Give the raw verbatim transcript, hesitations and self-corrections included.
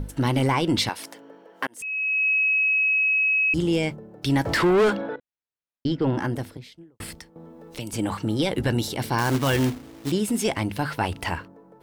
meine Leidenschaft. An Familie, die Natur, Bewegung an der frischen Luft. Wenn Sie noch mehr über mich erfahren wollen, lesen Sie einfach weiter.